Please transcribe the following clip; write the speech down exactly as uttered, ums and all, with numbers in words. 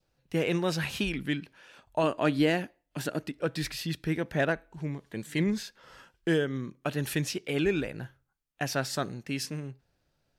Det har ændret sig helt vildt. Og, og ja, og, så, og, det, og det skal siges, pick og patter humor, den findes. Øhm, og den findes i alle lande. Altså sådan, det er sådan,